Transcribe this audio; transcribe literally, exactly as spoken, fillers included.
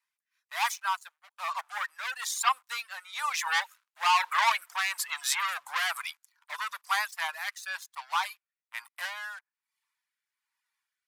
The astronauts ab- uh, aboard noticed something unusual while growing plants in zero gravity. Although the plants had access to light and air,